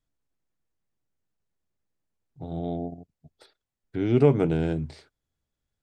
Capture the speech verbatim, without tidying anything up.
어, 그러면은